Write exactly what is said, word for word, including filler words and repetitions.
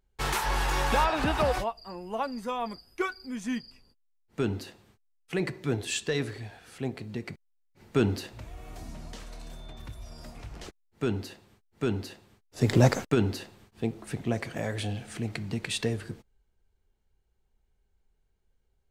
Daar is het op. Een langzame kutmuziek. Punt. Flinke punt. Stevige, flinke, dikke punt. Punt. Punt. Vind ik lekker. Punt. Vind, vind ik lekker ergens een flinke, dikke, stevige